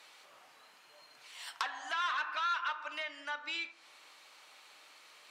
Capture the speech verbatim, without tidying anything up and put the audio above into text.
अल्लाह का अपने नबी